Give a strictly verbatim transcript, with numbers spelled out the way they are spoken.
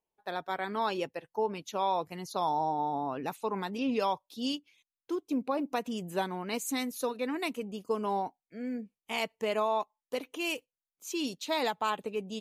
la paranoia per come c'ho, che ne so, la forma degli occhi, tutti un po' empatizzano, nel senso che non è che dicono mm, eh però, perché sì, c'è la parte che dice